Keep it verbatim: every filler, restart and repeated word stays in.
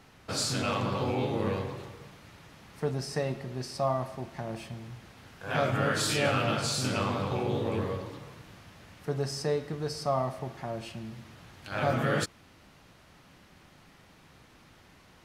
and on the whole world. For the sake of this sorrowful passion, have mercy on us and on the whole world. For the sake of this sorrowful passion, have mercy.